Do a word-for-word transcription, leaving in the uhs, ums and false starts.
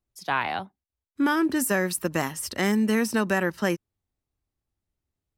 style. Mom deserves the best, and there's no better place.